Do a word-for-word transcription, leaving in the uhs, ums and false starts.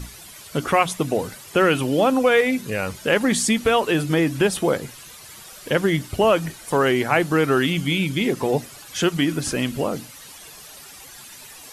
across the board. There is one way. Yeah. Every seatbelt is made this way. Every plug for a hybrid or E V vehicle should be the same plug.